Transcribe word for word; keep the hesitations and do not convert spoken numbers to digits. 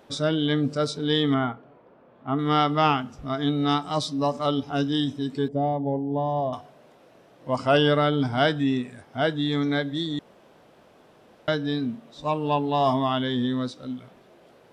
وسلم تسليما. أما بعد، فإن أصدق الحديث كتاب الله، وخير الهدي هدي نبي صلى الله عليه وسلم،